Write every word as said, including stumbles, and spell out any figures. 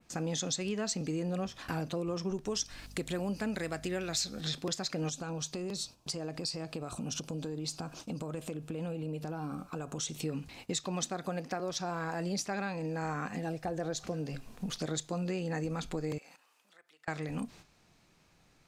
también son seguidas, impidiéndonos a todos los grupos que preguntan rebatir las respuestas que nos dan ustedes, sea la que sea, que bajo nuestro punto de vista empobrece el Pleno y limita la, a la oposición. Es como estar conectados a, al Instagram en la, el alcalde responde. Usted responde y nadie más puede replicarle, ¿no?